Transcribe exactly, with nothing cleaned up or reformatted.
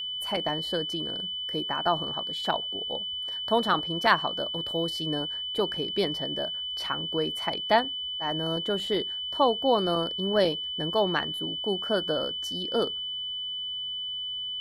菜单设计呢可以达到很好的效果哦。通常评价好的 お通し呢就可以变成的常规菜单。来呢就是透过呢，因为能够满足顾客的饥饿，